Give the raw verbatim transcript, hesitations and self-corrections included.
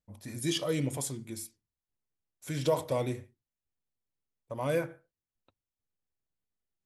ما بتأذيش اي مفاصل الجسم، مفيش ضغط عليها. انت معايا؟